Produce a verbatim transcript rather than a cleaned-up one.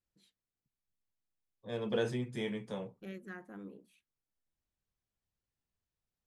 É no Brasil inteiro, então. Exatamente.